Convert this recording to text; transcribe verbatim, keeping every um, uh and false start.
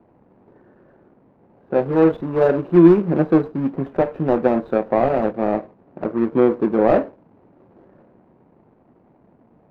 So here's the, uh, the Huey, and this is the construction I've done so far. I've, uh, I've removed the door.